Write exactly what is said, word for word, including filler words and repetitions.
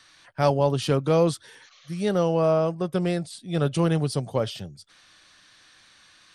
how well the show goes, you know, uh, let them in, you know, join in with some questions.